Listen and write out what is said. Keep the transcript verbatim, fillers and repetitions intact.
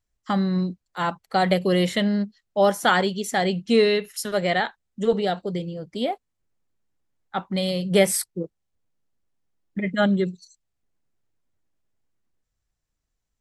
हम आपका डेकोरेशन और सारी की सारी गिफ्ट्स वगैरह जो भी आपको देनी होती है अपने गेस्ट को, रिटर्न गिफ्ट।